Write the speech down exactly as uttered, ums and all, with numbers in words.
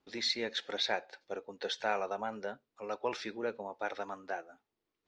Judici expressat per contestar a la demanda en la qual figura com a part demandada.